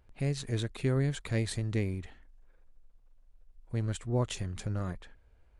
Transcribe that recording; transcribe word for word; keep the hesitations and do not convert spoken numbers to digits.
His is a curious case indeed. We must watch him tonight.